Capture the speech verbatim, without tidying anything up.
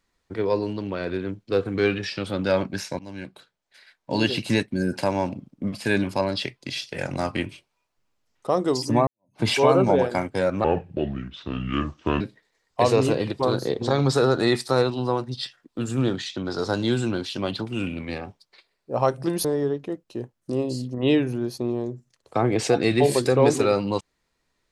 Kanka alındım bayağı dedim. Zaten böyle düşünüyorsan devam etmesinin anlamı yok. O da hiç Evet. ikiletmedi. Tamam bitirelim falan çekti işte ya ne yapayım. Kanka bu Pişman, bu pişman mı arada ama yani. kanka ya? Ne yapmalıyım sence? Ben Abi Mesela niye sen Elif'ten, e, pişmansın sen ya? mesela sen Elif'ten ayrıldığın zaman hiç üzülmemiştin mesela. Sen niye üzülmemiştin? Ben çok üzüldüm ya. Ya haklı bir sene gerek yok ki. Niye niye üzülesin yani? Kanka sen Olmadı Elif'ten olmadı. mesela nasıl